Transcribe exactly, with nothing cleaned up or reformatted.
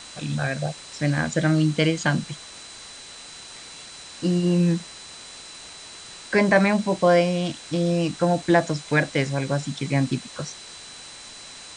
la verdad, suena, suena muy interesante. Y cuéntame un poco de eh, como platos fuertes o algo así que sean típicos.